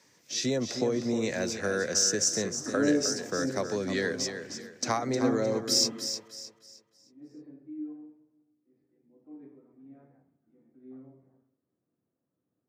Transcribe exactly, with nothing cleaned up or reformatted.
She employed me as her assistant artist for a couple of years, taught me the ropes.